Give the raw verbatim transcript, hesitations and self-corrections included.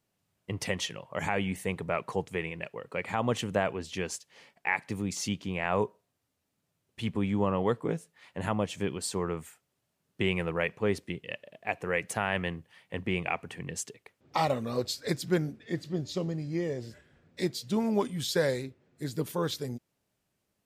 intentional, or how you think about cultivating a network? Like, how much of that was just actively seeking out people you want to work with, and how much of it was sort of being in the right place, be at the right time, and and being opportunistic? I don't know. It's it's been it's been so many years. It's doing what you say is the first thing.